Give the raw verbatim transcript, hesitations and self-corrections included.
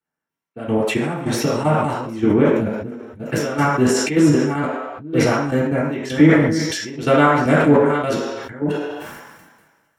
لأنه what you have you still have جواتك. إذا أنا عندي skill إذا عندي عندي experience إذا أنا عندي network لازم